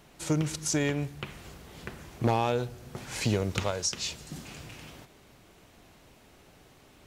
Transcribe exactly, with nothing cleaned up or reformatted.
fünfzehn mal vierunddreißig.